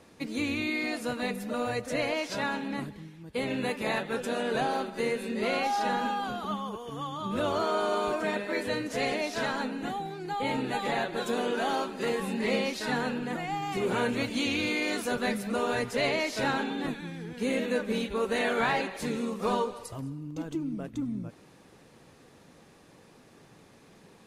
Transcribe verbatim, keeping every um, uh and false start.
Years of exploitation in the capital of this nation. No representation in the capital of this nation. Two hundred years of exploitation. Give the people their right to vote.